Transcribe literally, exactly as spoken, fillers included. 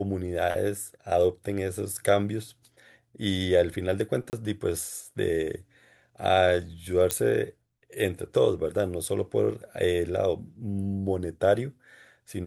comunidades adopten esos cambios y al final de cuentas, di, pues de ayudarse entre todos, ¿verdad? No solo por el lado monetario, sino